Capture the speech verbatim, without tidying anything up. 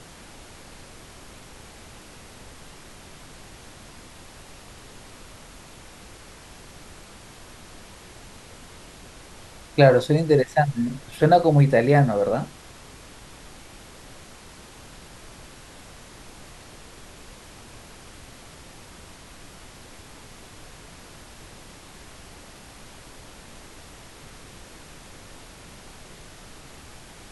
Claro, suena interesante. Suena como italiano, ¿verdad?